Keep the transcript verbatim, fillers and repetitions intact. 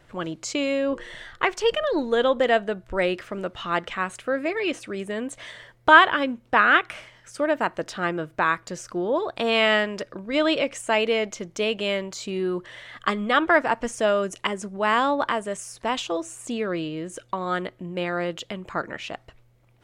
twenty-two. I've taken a little bit of the break from the podcast for various reasons, but I'm back sort of at the time of back to school and really excited to dig into a number of episodes as well as a special series on marriage and partnership.